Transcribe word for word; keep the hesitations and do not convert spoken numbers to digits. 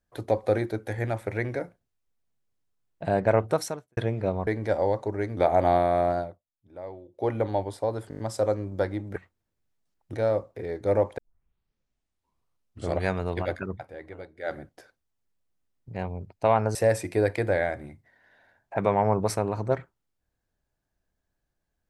طب طريقة الطحينة في الرنجة؟ آه، جربتها في سلطة الرنجة مرة. رنجة أو آكل رنجة؟ لا أنا لو كل ما بصادف مثلا بجيب رنجة، إيه، جرب طب بصراحة. جامد والله، هتعجبك جرب. هتعجبك جامد. جامد طبعا، لازم. أساسي كده كده يعني. تحب معاهم البصل الأخضر؟